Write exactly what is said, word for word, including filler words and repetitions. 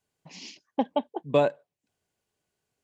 But